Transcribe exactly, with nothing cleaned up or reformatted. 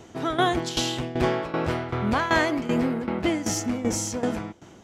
punch, minding the business of